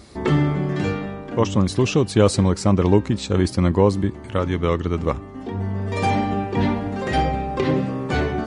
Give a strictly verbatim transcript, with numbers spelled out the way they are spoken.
Poštovani slušalci, ja sam Aleksandar Lukić, a vi ste na Gozbi Radio Beograda dva.